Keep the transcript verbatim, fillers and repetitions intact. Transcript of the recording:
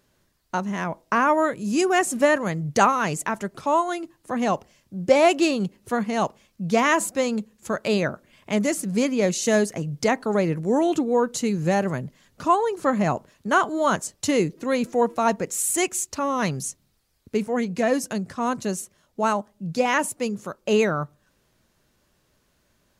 of how our U S veteran dies after calling for help, begging for help, gasping for air. And this video shows a decorated World War Two veteran calling for help, not once, two, three, four, five, but six times before he goes unconscious while gasping for air.